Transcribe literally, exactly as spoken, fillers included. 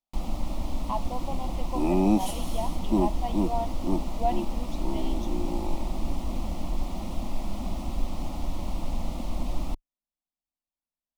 Atzoko norteko ferrokarrila igartzailuan urtuari buruz hitz egin zuten.